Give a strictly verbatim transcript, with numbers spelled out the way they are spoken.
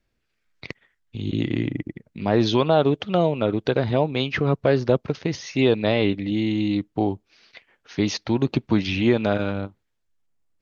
E mas o Naruto não, o Naruto era realmente o rapaz da profecia, né? Ele, pô, fez tudo o que podia na